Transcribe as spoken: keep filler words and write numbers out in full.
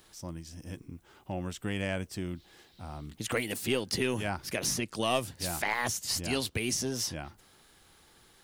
Excellent. He's hitting homers. Great attitude. Um, He's great in the field, too. Yeah. He's got a sick glove. He's yeah. fast. Steals yeah. bases. Yeah.